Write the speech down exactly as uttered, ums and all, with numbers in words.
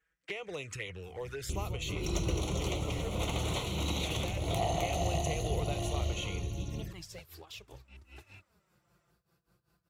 gambling table or this slot machine. And that gambling table or that slot machine. Even if they say flushable.